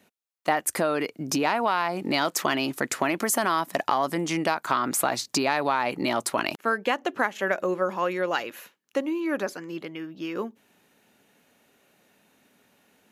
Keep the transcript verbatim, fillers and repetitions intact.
That's code D I Y nail twenty for twenty percent off at oliveandjune.com slash DIY nail20. Forget the pressure to overhaul your life. The new year doesn't need a new you.